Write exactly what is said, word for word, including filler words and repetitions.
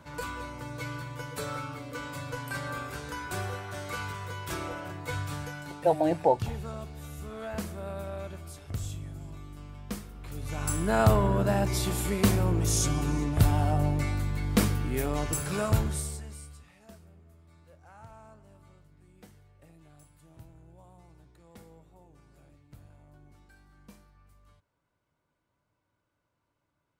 Pero muy poco.